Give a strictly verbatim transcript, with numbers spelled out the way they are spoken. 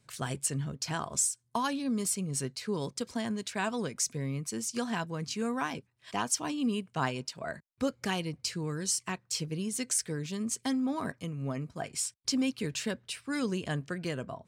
flights and hotels. All you're missing is a tool to plan the travel experiences you'll have once you arrive. That's why you need Viator. Book guided tours, activities, excursions, and more in one place to make your trip truly unforgettable.